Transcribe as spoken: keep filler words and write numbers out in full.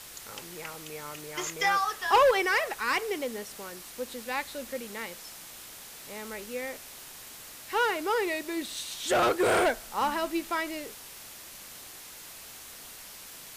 Um, meow, meow, meow, meow. Oh, and I have admin in this one, which is actually pretty nice. And right here. Hi, my name is Sugar. I'll help you find it.